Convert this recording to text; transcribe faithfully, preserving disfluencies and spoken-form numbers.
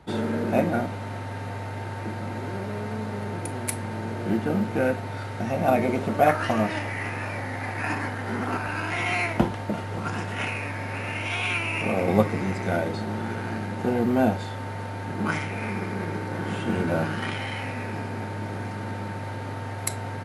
Hang on. You're doing good. Now hang on, I gotta get your back closed. Oh, look at these guys. They're a mess. Sheena.